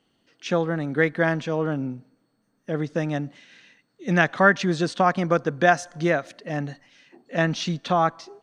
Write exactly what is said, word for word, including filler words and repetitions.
children and great-grandchildren, everything. And in that card, she was just talking about the best gift. And and she talked